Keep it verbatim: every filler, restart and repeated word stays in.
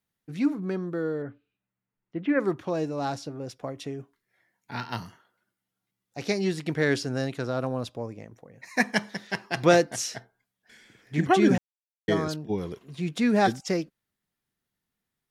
if you remember, did you ever play The Last of Us Part Two? Uh uh I can't use the comparison then because I don't want to spoil the game for you. But you, you do have on, spoil it. You do have to take